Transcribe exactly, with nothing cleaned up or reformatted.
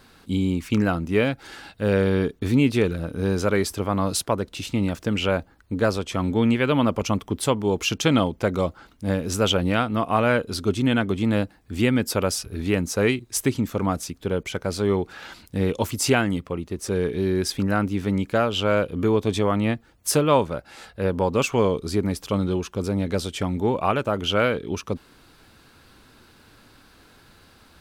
i Finlandię. W niedzielę zarejestrowano spadek ciśnienia w tymże gazociągu. Nie wiadomo na początku, co było przyczyną tego zdarzenia, no ale z godziny na godzinę wiemy coraz więcej. Z tych informacji, które przekazują oficjalnie politycy z Finlandii, wynika, że było to działanie celowe, bo doszło z jednej strony do uszkodzenia gazociągu, ale także uszkodzenia